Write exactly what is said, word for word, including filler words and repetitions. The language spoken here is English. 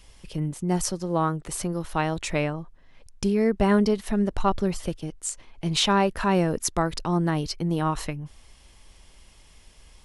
nestled along the single-file trail. Deer bounded from the poplar thickets, and shy coyotes barked all night in the offing.